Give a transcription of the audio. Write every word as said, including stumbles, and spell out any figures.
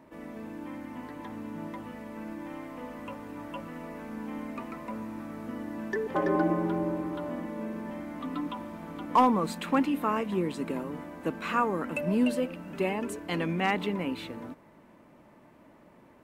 Almost twenty-five years ago, the power of music, dance, and imagination